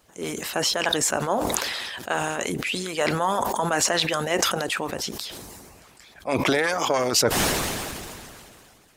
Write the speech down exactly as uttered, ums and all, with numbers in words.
et facial récemment, euh, et puis également en massage bien-être naturopathique. En clair, ça